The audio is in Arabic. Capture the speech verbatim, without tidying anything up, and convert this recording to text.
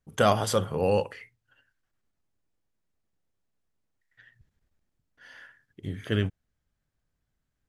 بتاعه حصل حوار. يخرب.